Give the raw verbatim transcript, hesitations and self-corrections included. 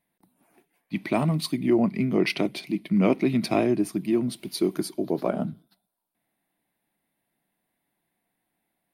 Die Planungsregion Ingolstadt liegt im nördlichen Teil des Regierungsbezirkes Oberbayern.